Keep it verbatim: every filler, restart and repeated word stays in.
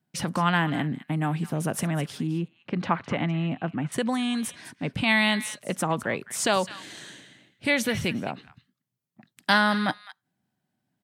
have gone on, and I know he feels that same way. Like he can talk to any of my siblings, my parents. It's all great. So here's the thing though. Um,